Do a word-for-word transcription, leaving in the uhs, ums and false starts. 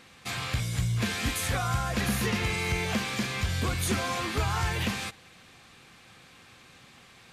You try to see, but you're right.